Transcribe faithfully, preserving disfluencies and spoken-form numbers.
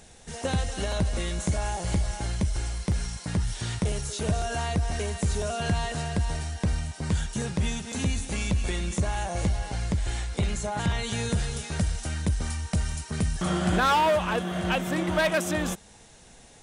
That love inside. It's your life, it's your life. Your beauty's deep inside, inside you. Now I, I think Vegas is